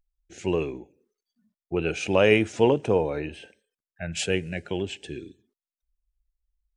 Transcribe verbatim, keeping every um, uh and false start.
flew, with a sleigh full of toys, and Saint Nicholas too.